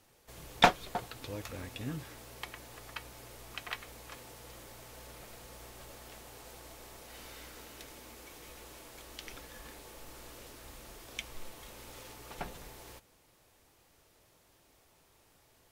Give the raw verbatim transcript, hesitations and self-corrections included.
Just put the plug back in.